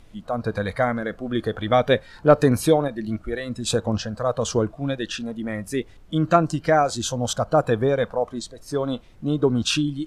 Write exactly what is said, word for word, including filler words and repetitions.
di tante telecamere pubbliche e private, l'attenzione degli inquirenti si è concentrata su alcune decine di mezzi. In tanti casi sono scattate vere e proprie ispezioni nei domicili